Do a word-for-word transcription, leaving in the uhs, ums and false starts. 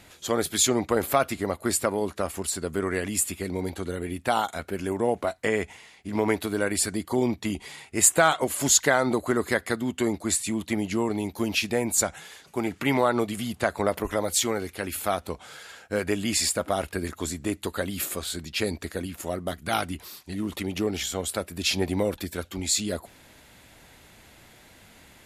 Sono espressioni un po' enfatiche, ma questa volta forse davvero realistiche. È il momento della verità per l'Europa, è il momento della resa dei conti e sta offuscando quello che è accaduto in questi ultimi giorni in coincidenza con il primo anno di vita, con la proclamazione del califfato eh, dell'ISIS da parte del cosiddetto califfo, sedicente califfo al-Baghdadi. Negli ultimi giorni ci sono state decine di morti tra Tunisia,